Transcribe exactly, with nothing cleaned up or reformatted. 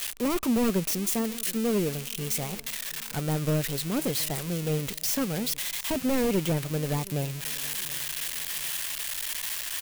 Locke Morganson sounded familiar, he said. A member of his mother's family named Summers had married a gentleman of that name.